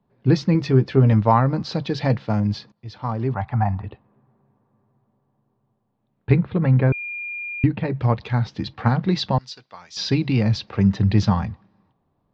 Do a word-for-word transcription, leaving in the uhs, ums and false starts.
Listening to it through an environment such as headphones is highly recommended. Pink Flamingo U K podcast is proudly sponsored by C D S Print and Design.